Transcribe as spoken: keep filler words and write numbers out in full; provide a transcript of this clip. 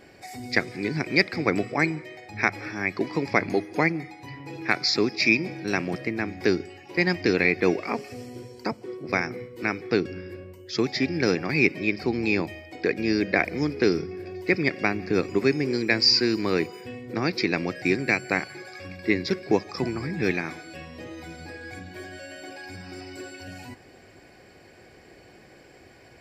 Chẳng những hạng nhất không phải Mục Oanh, hạng hai cũng không phải Mục Oanh. Hạng số chín là một tên nam tử. Tên nam tử này đầu óc, tóc vàng nam tử. Số chín lời nói hiển nhiên không nhiều, tựa như đại ngôn tử. Tiếp nhận ban thưởng đối với Minh Ngưng đan sư mời, nói chỉ là một tiếng đa tạ, liền rốt cuộc không nói lời nào.